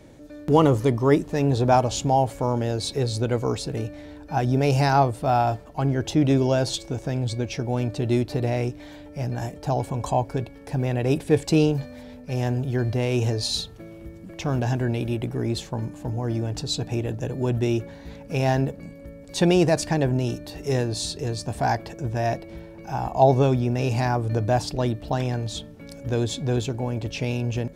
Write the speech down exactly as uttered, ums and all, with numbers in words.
One of the great things about a small firm is, is the diversity. Uh, you may have uh, on your to-do list the things that you're going to do today, and a telephone call could come in at eight fifteen and your day has turned one hundred eighty degrees from, from where you anticipated that it would be. And to me, that's kind of neat, is, is the fact that uh, although you may have the best laid plans, those, those are going to change. And